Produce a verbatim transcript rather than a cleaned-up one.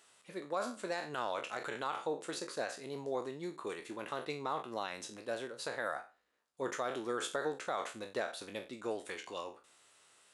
If it wasn't for that knowledge, I could not hope for success any more than you could if you went hunting mountain lions in the desert of Sahara, or tried to lure speckled trout from the depths of an empty goldfish globe.